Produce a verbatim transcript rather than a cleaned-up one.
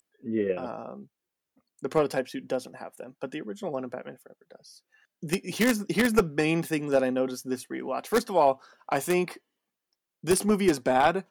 Yeah. Um, the prototype suit doesn't have them, but the original one in Batman Forever does. The, here's here's the main thing that I noticed this rewatch. First of all, I think this movie is bad